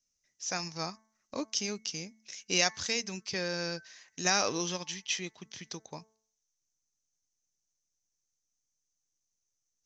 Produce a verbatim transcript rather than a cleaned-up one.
Ça me va. Ok, ok. Et après, donc euh, là, aujourd'hui, tu écoutes plutôt quoi?